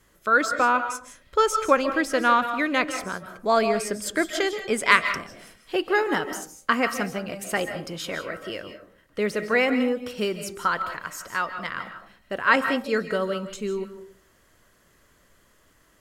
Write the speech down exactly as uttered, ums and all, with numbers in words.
First box plus twenty percent off your next month while your subscription is active. Hey grown-ups, I have something exciting to share with you. There's a brand new kids podcast out now that I think you're going to